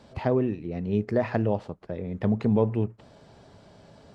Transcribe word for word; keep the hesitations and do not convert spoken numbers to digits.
تحاول يعني ايه تلاقي حل وسط. يعني انت ممكن برضو